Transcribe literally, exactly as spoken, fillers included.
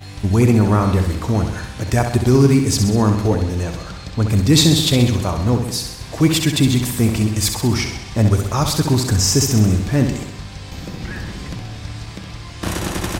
waiting around every corner. Adaptability is more important than ever. When conditions change without notice, quick strategic thinking is crucial. And with obstacles consistently impending,